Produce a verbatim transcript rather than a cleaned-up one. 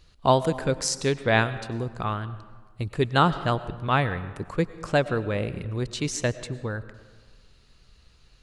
All the cooks stood round to look on, and could not help admiring the quick, clever way in which he set to work.